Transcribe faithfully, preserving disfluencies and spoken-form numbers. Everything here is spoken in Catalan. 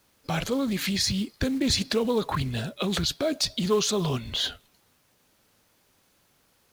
Part de l'edifici també s'hi troba la cuina, el despatx i dos salons.